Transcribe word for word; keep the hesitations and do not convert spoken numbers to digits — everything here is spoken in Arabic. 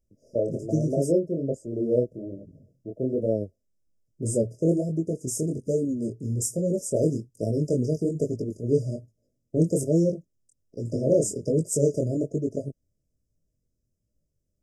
نزلت المسؤوليات و... وكل ده. بالظبط كده الواحد بيكبر في السن بتلاقي ان المستوى نفسه عالي. يعني انت المشاكل اللي انت كنت بتواجهها وانت صغير، انت خلاص انت وانت صغير كان همك كله تروح